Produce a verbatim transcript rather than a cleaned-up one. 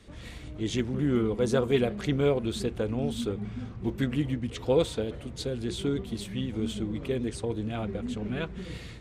Et j'ai voulu réserver la primeur de cette annonce au public du beach cross, à toutes celles et ceux qui suivent ce week-end extraordinaire à Berck-sur-Mer.